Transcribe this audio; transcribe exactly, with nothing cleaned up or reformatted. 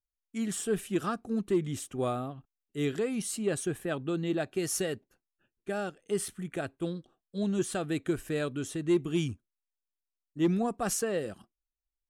il se fit raconter l'histoire et réussit à se faire donner la caissette, car, expliqua-t-on, on ne savait que faire de ces débris. Les mois passèrent.